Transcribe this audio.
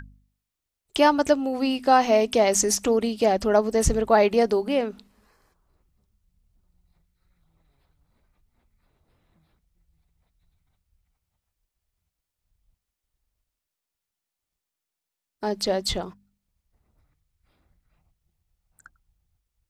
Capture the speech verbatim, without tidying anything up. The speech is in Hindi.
क्या मतलब मूवी का है, क्या ऐसे स्टोरी क्या है, थोड़ा बहुत ऐसे मेरे को आइडिया दोगे? अच्छा अच्छा।